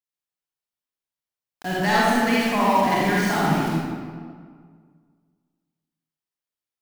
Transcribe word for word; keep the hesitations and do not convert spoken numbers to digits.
A thousand may fall at your side,